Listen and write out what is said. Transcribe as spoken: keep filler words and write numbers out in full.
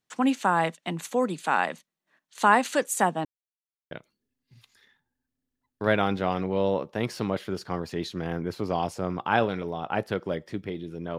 twenty-five, and forty-five. Five foot seven. Yeah. Right on, John. Well, thanks so much for this conversation, man. This was awesome. I learned a lot. I took like two pages of notes.